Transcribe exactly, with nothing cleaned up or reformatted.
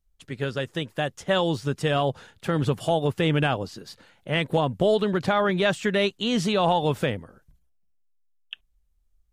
because I think that tells the tale in terms of Hall of Fame analysis. Anquan Boldin retiring yesterday. Is he a Hall of Famer?